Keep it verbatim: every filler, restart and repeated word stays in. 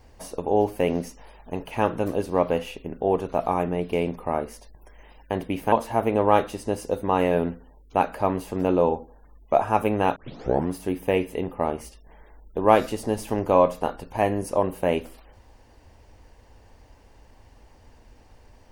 of all things, and count them as rubbish, in order that I may gain Christ, and be found not having a righteousness of my own, that comes from the law, but having that which comes through faith in Christ, the righteousness from God that depends on faith,